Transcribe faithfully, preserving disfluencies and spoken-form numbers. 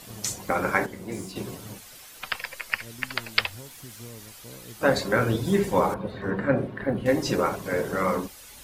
长得还挺硬气的。带什么样的衣服啊？就是看看天气吧。对，然后